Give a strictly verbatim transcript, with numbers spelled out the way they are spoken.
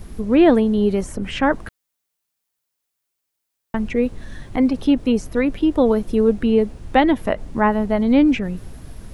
really need is some sharp country, and to keep these three people with you would be a benefit rather than an injury.